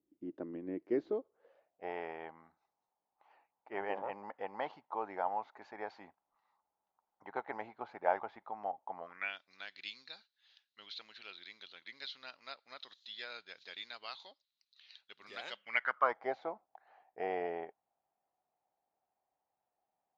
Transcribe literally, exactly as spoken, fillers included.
y también el queso. Eh, que en, en, en México, digamos, ¿qué sería así? Yo creo que en México sería algo así como, como una, una gringa. Me gustan mucho las gringas. La gringa es una, una, una tortilla de, de harina abajo. Le ponen una capa, una capa de queso. Eh,